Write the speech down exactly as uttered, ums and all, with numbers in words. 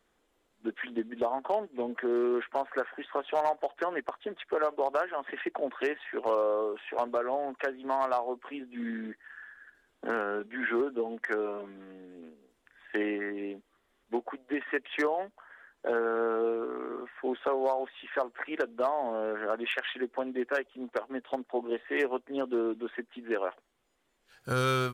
depuis le début de la rencontre. Donc euh, je pense que la frustration l'a emporté. On est parti un petit peu à l'abordage et on s'est fait contrer sur euh, sur un ballon quasiment à la reprise du euh, du jeu. Donc euh, c'est beaucoup de déception. Euh, faut savoir aussi faire le tri là-dedans, euh, aller chercher les points de détail qui nous permettront de progresser et retenir de, de ces petites erreurs. Euh,